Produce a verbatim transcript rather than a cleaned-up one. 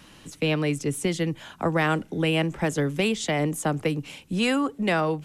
His family's decision around land preservation, something you know